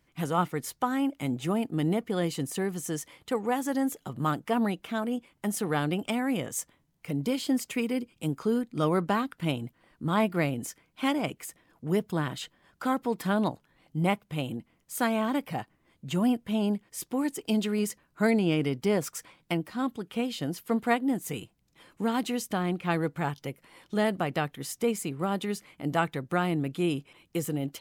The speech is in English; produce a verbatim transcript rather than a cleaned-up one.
has offered spine and joint manipulation services to residents of Montgomery County and surrounding areas. Conditions treated include lower back pain, migraines, headaches, whiplash, carpal tunnel, neck pain, sciatica, joint pain, sports injuries, herniated discs, and complications from pregnancy. Rogers Stein Chiropractic, led by Doctor Stacy Rogers and Doctor Brian McGee, is an